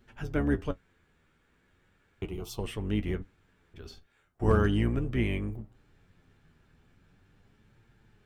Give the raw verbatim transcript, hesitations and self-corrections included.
has been replaced by of social media where a human being